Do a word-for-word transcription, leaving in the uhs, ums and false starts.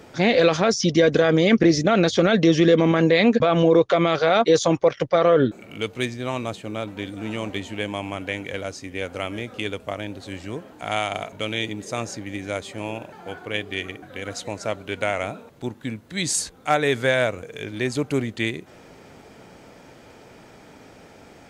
El Hadj Sidia Dramé, président national des oulémas Manding, Bamoro Kamara et son porte-parole. Le président national de l'Union des oulémas Manding, El Hadj Sidia Dramé, qui est le parrain de ce jour, a donné une sensibilisation auprès des, des responsables de Dara pour qu'ils puissent aller vers les autorités